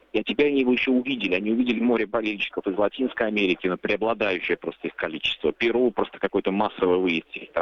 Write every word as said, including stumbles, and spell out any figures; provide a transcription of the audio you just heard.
И теперь они его еще увидели. Они увидели море болельщиков из Латинской Америки, преобладающее просто их количество. Перу просто какой-то массовый выезд.